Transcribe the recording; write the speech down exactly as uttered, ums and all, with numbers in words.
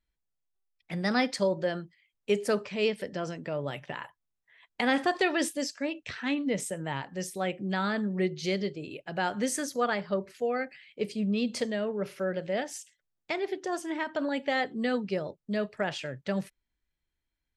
And then I told them, it's okay if it doesn't go like that. And I thought there was this great kindness in that, this like non-rigidity about this is what I hope for. If you need to know, refer to this. And if it doesn't happen like that, no guilt, no pressure. Don't